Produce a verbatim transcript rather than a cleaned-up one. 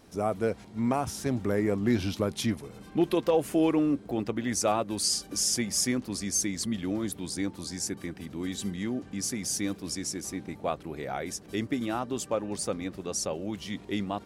na Assembleia Legislativa. No total foram contabilizados seiscentos e seis milhões duzentos e setenta e dois mil e seiscentos e sessenta e quatro reais empenhados para o orçamento da saúde em Mato